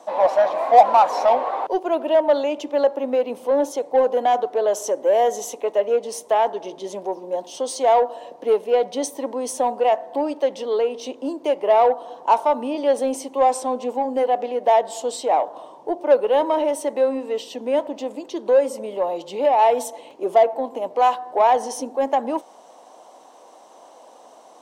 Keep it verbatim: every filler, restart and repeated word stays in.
Um processo de formação. O programa Leite pela Primeira Infância, coordenado pela SEDESE, Secretaria de Estado de Desenvolvimento Social, prevê a distribuição gratuita de leite integral a famílias em situação de vulnerabilidade social. O programa recebeu um investimento de vinte e dois milhões de reais e vai contemplar quase cinquenta mil